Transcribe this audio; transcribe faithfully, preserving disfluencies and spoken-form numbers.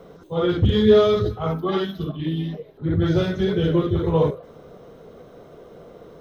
For the period I'm going to be representing the Gote Club.